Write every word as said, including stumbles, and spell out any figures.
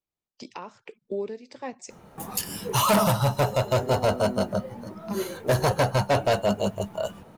Die acht oder die dreizehn?